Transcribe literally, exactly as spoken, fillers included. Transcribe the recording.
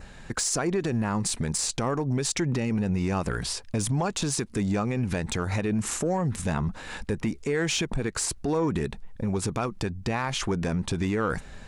Excited announcement startled Mister Damon and the others, as much as if the young inventor had informed them that the airship had exploded and was about to dash with them to the Earth.